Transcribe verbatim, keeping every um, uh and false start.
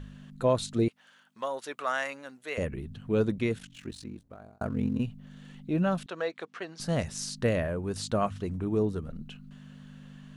Costly, multiplying and varied were the gifts received by Irene, enough to make a princess stare with startling bewilderment.